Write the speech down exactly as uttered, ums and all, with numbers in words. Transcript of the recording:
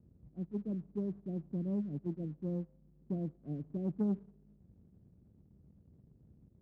I think I'm still self-centered. I think I'm still self, uh, selfish.